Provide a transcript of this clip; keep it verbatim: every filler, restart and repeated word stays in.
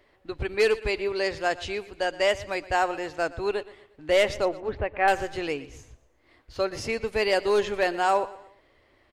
do primeiro período legislativo da décima oitava legislatura desta augusta Casa de Leis. Solicito o vereador Juvenal